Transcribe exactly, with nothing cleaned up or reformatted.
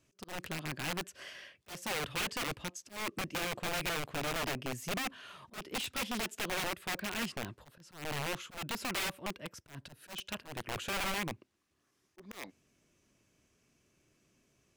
Clara Geiwitz, gestern und heute in Potsdam mit ihren Kolleginnen und Kollegen der G sieben. Und ich spreche jetzt darüber mit Volker Eichner, Professor an der Hochschule Düsseldorf und Experte für Stadtentwicklung. Schönen Morgen. Guten Morgen.